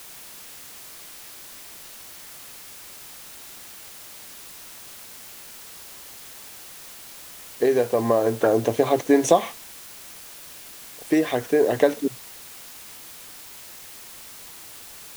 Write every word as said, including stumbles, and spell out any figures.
ايه ده؟ طب ما انت انت في حاجتين صح. في حاجتين اكلت.